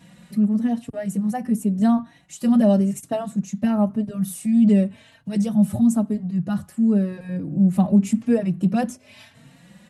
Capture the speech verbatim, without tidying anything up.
tout le contraire, tu vois. Et c'est pour ça que c'est bien, justement, d'avoir des expériences où tu pars un peu dans le sud, euh, on va dire en France, un peu de partout, euh, où, enfin, où tu peux avec tes potes.